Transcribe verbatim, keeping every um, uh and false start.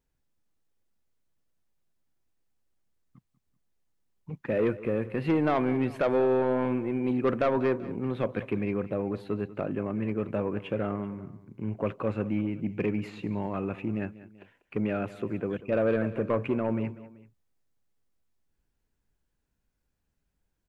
Ok, ok, ok. Sì, no, mi, mi stavo, mi, mi ricordavo che, non so perché mi ricordavo questo dettaglio, ma mi ricordavo che c'era un, un qualcosa di, di brevissimo alla fine che mi aveva stupito perché era veramente pochi nomi.